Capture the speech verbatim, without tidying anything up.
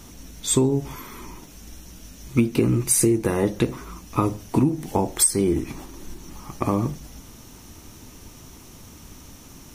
So we can say that a group of cell, a